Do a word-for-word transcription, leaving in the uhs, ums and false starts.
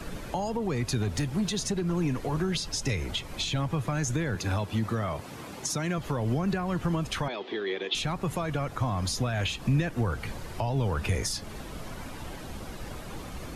all the way to the did we just hit a million orders stage. Shopify's there to help you grow. Sign up for a one dollar per month trial period at shopify.com slash network, all lowercase.